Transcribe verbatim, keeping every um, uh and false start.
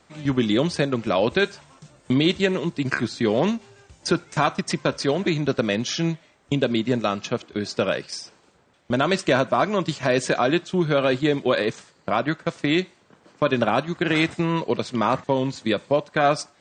Die Jubiläumssendung lautet Medien und Inklusion zur Partizipation behinderter Menschen in der Medienlandschaft Österreichs. Mein Name ist Gerhard Wagner und ich heiße alle Zuhörer hier im O R F Radiocafé vor den Radiogeräten oder Smartphones via Podcast